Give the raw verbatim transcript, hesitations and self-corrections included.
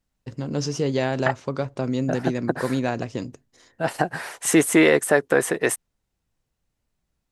No, no sé si allá las focas también le piden comida a la gente. Sí, sí, exacto. Ese,